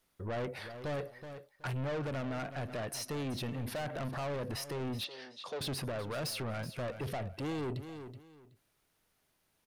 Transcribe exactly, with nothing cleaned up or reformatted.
right? But I know that I'm not at that stage, and in fact, I'm probably at the stage closer to that restaurant that if I did